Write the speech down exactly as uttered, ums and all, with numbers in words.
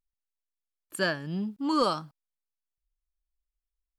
怎么